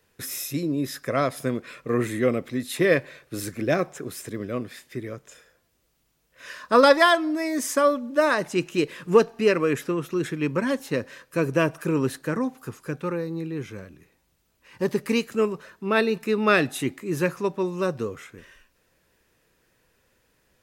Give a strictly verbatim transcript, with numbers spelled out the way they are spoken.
Синий с красным, ружье на плече, взгляд устремлен вперед. Оловянные солдатики! Вот первое, что услышали братья, когда открылась коробка, в которой они лежали. Это крикнул маленький мальчик и захлопал в ладоши.